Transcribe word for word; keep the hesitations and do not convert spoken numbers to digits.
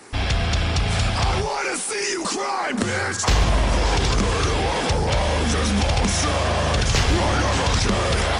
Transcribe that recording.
I wanna see you cry, bitch. I never can